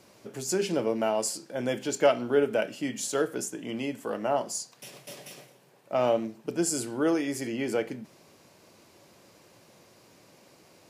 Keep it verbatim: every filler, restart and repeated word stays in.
the precision of a mouse, and they've just gotten rid of that huge surface that you need for a mouse. Um, but this is really easy to use. I could